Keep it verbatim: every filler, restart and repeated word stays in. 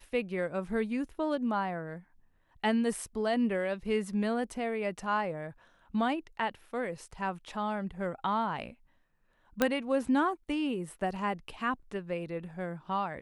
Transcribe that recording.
figure of her youthful admirer, and the splendor of his military attire might at first have charmed her eye, but it was not these that had captivated her heart.